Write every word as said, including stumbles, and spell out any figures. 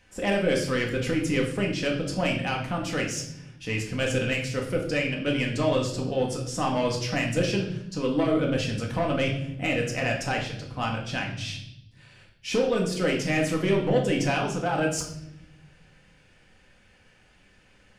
It's the anniversary of the Treaty of Friendship between our countries. She's committed an extra fifteen million dollars towards Samoa's transition to a low-emissions economy and its adaptation to climate change. Shortland Street has revealed more details about its